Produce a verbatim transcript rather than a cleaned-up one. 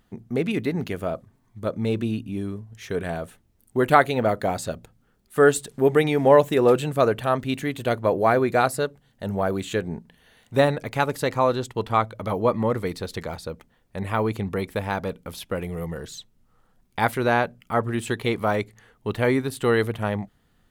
Maybe you didn't give up, but maybe you should have. We're talking about gossip. First, we'll bring you moral theologian Father Tom Petrie to talk about why we gossip and why we shouldn't. Then, a Catholic psychologist will talk about what motivates us to gossip and how we can break the habit of spreading rumors. After that, our producer Kate Veik will tell you the story of a time